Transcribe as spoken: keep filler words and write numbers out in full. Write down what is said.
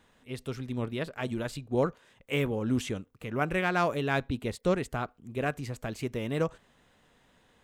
estos últimos días a Jurassic World Evolution, que lo han regalado en la Epic Store, está gratis hasta el siete de enero.